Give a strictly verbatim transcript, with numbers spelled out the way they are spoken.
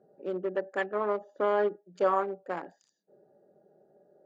into the control of Sir John Cass.